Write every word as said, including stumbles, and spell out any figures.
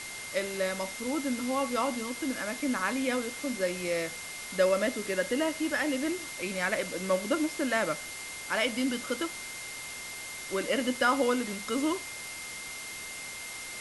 المفروض إن هو بيقعد ينط من أماكن عالية ويدخل زي دوامات وكده. طلع فيه بقى ليفل يعني علاء موجودة في نفس اللعبة، علاء الدين بيتخطف والقرد بتاعه هو اللي بينقذه.